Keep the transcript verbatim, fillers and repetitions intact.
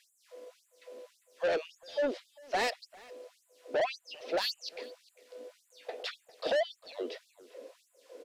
Remove that white flask to cold.